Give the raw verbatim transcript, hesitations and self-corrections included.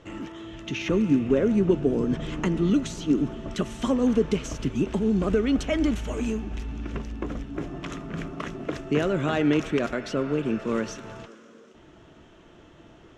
To show you where you were born and loose you to follow the destiny All-Mother intended for you. The other High Matriarchs are waiting for us.